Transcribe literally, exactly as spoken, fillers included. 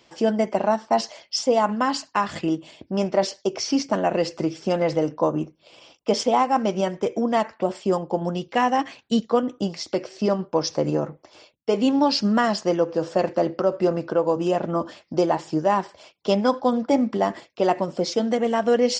de terrazas sea más ágil mientras existan las restricciones del COVID, que se haga mediante una actuación comunicada y con inspección posterior. Pedimos más de lo que oferta el propio microgobierno de la ciudad, que no contempla que la concesión de veladores